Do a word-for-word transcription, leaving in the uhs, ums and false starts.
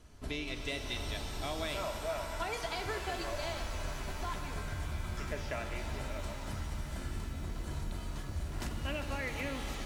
Being a dead ninja. Oh wait. Oh, wow. Why is everybody dead? I thought you were. Because Sean hates you. I don't know. I'm gonna fire you.